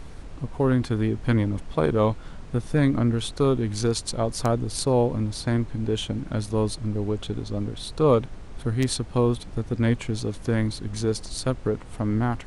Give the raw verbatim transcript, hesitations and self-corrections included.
According to the opinion of Plato, the thing understood exists outside the soul in the same condition as those under which it is understood, for he supposed that the natures of things exist separate from matter.